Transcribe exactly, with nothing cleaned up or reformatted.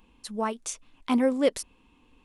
white, and her lips